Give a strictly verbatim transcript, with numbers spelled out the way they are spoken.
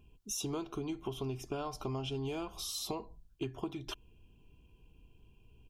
Simone, connue pour son expérience comme ingénieure son et productrice.